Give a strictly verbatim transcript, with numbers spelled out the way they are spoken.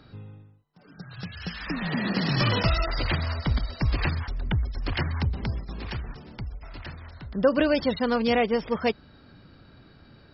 Добрий вечір, шановні радіослухачі.